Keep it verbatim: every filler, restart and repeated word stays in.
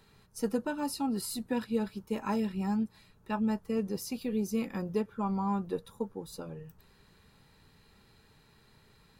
Cette opération de supériorité aérienne permettait de sécuriser un déploiement de troupes au sol.